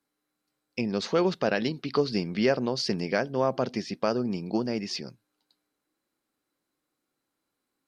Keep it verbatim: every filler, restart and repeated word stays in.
En los Juegos Paralímpicos de Invierno Senegal no ha participado en ninguna edición.